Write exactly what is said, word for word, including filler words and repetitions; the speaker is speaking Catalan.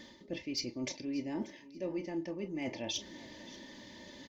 superfície construïda de vuitanta-vuit metres.